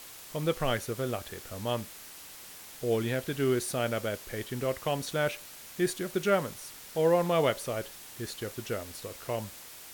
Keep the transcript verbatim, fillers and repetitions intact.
from the price of a latte per month. All you have to do is sign up at patreon.com slash history of the Germans or on my website history of the germans dot com.